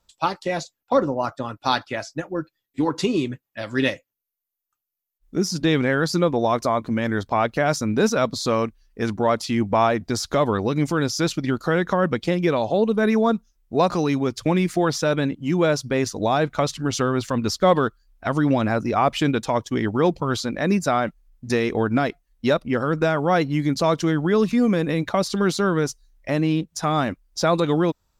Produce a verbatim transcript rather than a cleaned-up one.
podcast, part of the Locked On Podcast Network, your team every day. This is David Harrison of the Locked On Commanders podcast, and this episode is brought to you by Discover. Looking for an assist with your credit card but can't get a hold of anyone? Luckily, with twenty-four seven U S-based live customer service from Discover, everyone has the option to talk to a real person anytime, day or night. Yep, you heard that right. You can talk to a real human in customer service anytime. Sounds like a real